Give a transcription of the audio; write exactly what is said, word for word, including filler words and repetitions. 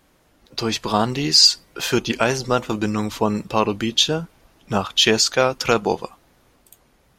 Durch Brandýs führt die Eisenbahnverbindung von Pardubice nach Česká Třebová.